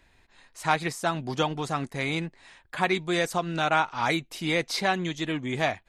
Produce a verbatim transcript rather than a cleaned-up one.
사실상 무정부 상태인 카리브해 섬나라 아이티의 치안 유지를 위해